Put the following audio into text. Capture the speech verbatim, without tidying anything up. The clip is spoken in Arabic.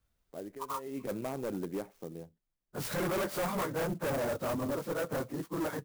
بعد كده بقى ايه جمعنا اللي بيحصل يعني. بس خلي بالك صاحبك ده انت بتاع مدرسة، ده هتلاقيه في كل حتة.